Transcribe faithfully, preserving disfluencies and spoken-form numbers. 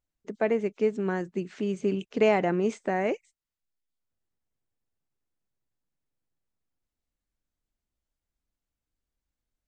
¿Te parece que es más difícil crear amistades?